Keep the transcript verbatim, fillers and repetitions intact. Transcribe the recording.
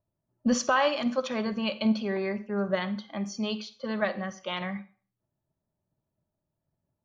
The spy infiltrated the interior through a vent and sneaked to the retina scanner.